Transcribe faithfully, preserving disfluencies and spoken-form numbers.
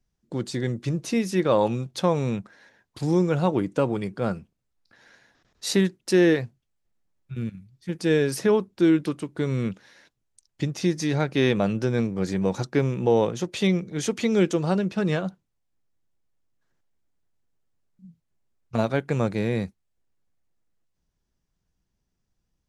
고 지금 빈티지가 엄청 부흥을 하고 있다 보니까 실제 음, 실제 새 옷들도 조금 빈티지하게 만드는 거지. 뭐 가끔 뭐 쇼핑 쇼핑을 좀 하는 편이야? 아, 깔끔하게.